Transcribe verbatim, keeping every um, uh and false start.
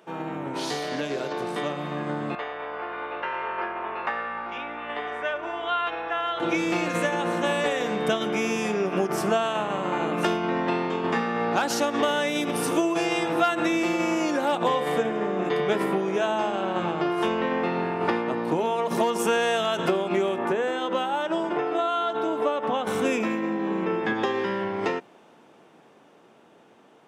לידך. אם זהו רק תרגיל, זה אכן תרגיל מוצלח. השמיים צבועים וניל, האופק מפויח. הכל חוזר אדום יותר באלונקות ובפרחים.